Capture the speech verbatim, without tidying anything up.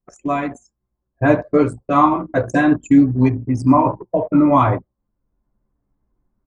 slides, head first down, a tan tube with his mouth open wide.